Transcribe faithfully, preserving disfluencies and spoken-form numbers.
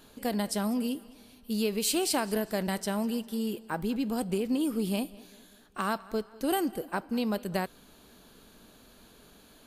करना चाहूँगी, ये विशेष आग्रह करना चाहूँगी कि अभी भी बहुत देर नहीं हुई है, आप तुरंत अपने मतदाता